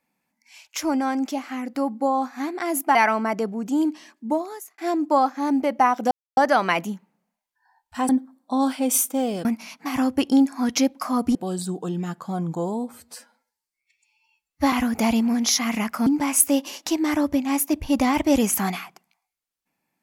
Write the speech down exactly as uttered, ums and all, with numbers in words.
چنان که هر دو با هم از بغداد آمده بودیم، باز هم با هم به بغداد آمدیم. پس آهسته مرا به این حاجب کابین با ذوالمکان گفت: برادرمان شرکان بسته که مرا به نزد پدر برساند.